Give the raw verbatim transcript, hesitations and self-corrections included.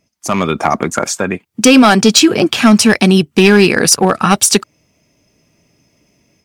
some of the topics I study. Damon, did you encounter any barriers or obstacles